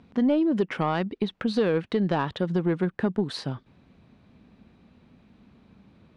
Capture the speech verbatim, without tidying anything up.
The name of the tribe is preserved in that of the river Kabusa.